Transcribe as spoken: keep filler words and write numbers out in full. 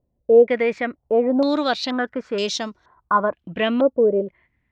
ഏകദേശം എഴുന്നൂറ് വർഷങ്ങൾക്ക് ശേഷം അവർ ബ്രഹ്മപൂരിൽ